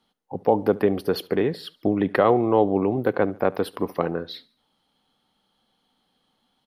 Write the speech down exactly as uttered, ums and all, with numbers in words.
O poc de temps després publicà un nou volum de cantates profanes.